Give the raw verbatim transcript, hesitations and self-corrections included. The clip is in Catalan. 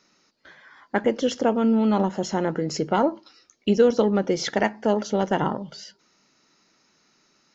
Aquests es troben un a la façana principal i dos del mateix caràcter als laterals.